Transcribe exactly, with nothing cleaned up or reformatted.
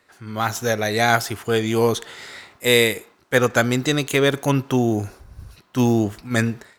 más de allá, si fue Dios. Eh, pero también tiene que ver con tu, tu, men,